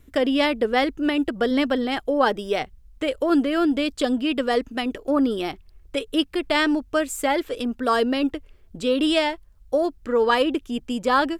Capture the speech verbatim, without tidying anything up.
करियै डिवैल्पमैंट बल्लें बल्लें होआ दी ऐ ते होंदे होंदे चंगी डिवैल्पमैंट होनी ऐ ते इक टैम उप्पर सैल्फ इम्पलायमैंट जेह्ड़ी ऐ ओह् प्रोवाइड कीती जाह्ग